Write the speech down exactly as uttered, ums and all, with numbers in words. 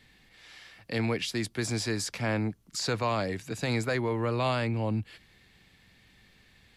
in which these businesses can survive. The thing is, they were relying on